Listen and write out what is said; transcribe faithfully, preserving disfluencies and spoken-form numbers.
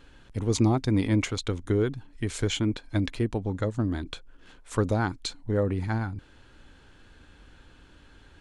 It was not in the interest of good, efficient, and capable government, for that we already had.